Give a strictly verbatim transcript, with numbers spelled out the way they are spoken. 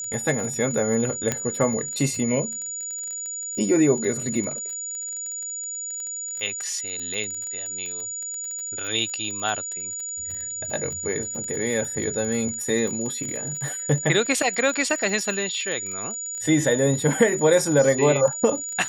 Esta canción también lo- la he escuchado muchísimo. Y yo digo que es Ricky Martin. Excelente, amigo. Ricky Martin. Claro, pues, para que veas que yo también sé de música. Creo que esa, creo que esa canción salió en Shrek, ¿no? Sí, salió en show, por eso le Sí. recuerdo.